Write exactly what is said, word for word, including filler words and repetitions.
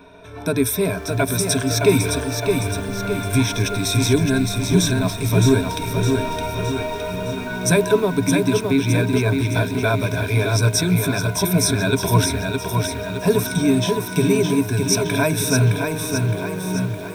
Dat de fährt, dat es zu riskieren. Wichtig Decisionen müssen nach evaluiert. Seit immer begleite ich B G L B N P Paribas bei der Realisation von einer professionellen Projekt. Helft ihr, Gelegenheiten zu ergreifen,